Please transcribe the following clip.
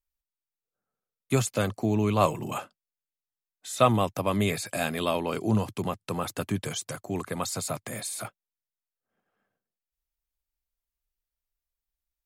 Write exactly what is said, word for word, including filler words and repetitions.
Jostain kuului laulua. Sammaltava miesääni lauloi unohtumattomasta tytöstä kulkemassa sateessa.